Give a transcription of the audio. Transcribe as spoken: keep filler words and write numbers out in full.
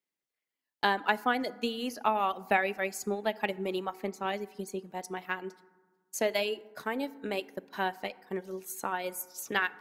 Um, I find that these are very, very small. They're kind of mini muffin size, if you can see compared to my hand. So they kind of make the perfect kind of little sized snack